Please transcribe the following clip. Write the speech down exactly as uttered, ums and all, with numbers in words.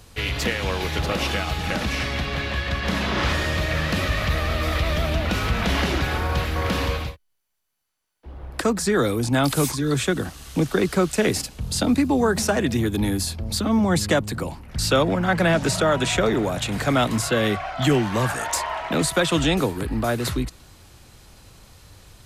Taylor with the touchdown catch. Coke Zero is now Coke Zero Sugar, with great Coke taste. Some people were excited to hear the news. Some were skeptical. So we're not going to have the star of the show you're watching come out and say, "You'll love it." No special jingle written by this week's